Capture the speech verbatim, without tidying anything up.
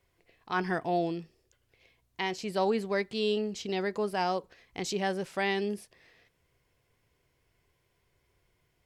on her own. And she's always working. She never goes out. And she has her friends.